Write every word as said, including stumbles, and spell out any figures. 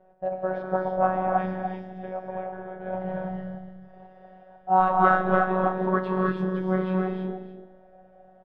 unfortunate situation.